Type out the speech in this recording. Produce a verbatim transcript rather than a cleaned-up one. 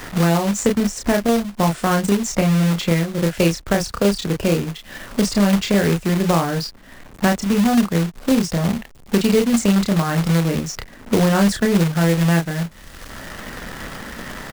"Well," said Missus Pepper, while Phronsie, standing in a chair with her face pressed close to the cage, was telling Cherry through the bars, "Not to be hungry, please don't." But he didn't seem to mind in the least, but went on screaming harder than ever.